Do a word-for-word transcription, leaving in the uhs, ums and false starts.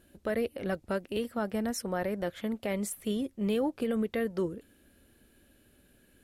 બપોરે લગભગ એક વાગ્યાના સુમારે દક્ષિણ કેન્સથી નેવું કિલોમીટર દૂર